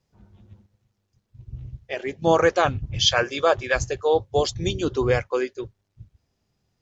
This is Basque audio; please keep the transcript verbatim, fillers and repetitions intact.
Erritmo horretan, esaldi bat idazteko bost minutu beharko ditu.